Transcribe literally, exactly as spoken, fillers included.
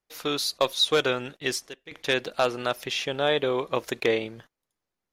Adolphus of Sweden is depicted as an aficionado of the game.